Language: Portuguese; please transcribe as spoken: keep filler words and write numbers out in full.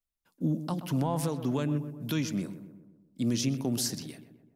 O automóvel do ano dois mil. Imagine como seria.